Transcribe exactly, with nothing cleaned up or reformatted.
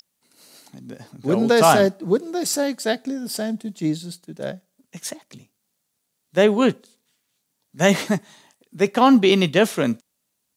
The, the wouldn't they time. say? Wouldn't they say exactly the same to Jesus today? Exactly, they would. They, they can't be any different.